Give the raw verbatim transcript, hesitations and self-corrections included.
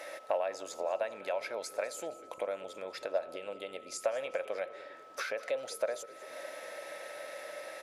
ale aj so zvládaním ďalšieho stresu, ktorému sme už teda dennodenne vystavení, pretože všetkému stresu